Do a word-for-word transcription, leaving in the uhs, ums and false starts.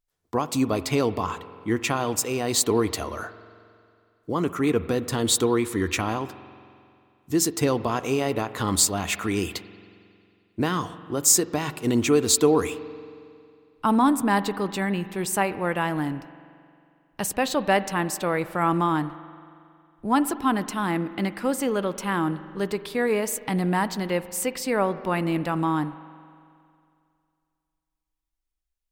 Brought to you by Talebot, your child's A I storyteller. Want to create a bedtime story for your child? Visit talebot A I dot com slash create. Now, let's sit back and enjoy the story. Amon's magical journey through Sightward Island. A special bedtime story for Amon. Once upon a time, in a cozy little town, lived a curious and imaginative six-year-old boy named Amon.